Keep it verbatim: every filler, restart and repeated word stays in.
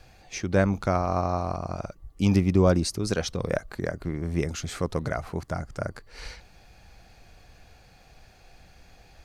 siódemka indywidualistów, zresztą jak, jak większość fotografów, tak, tak.